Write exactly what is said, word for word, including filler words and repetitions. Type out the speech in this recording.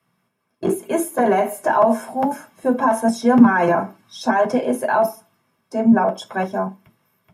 Es ist der letzte Aufruf für Passagier Meier. Schalte es aus dem Lautsprecher.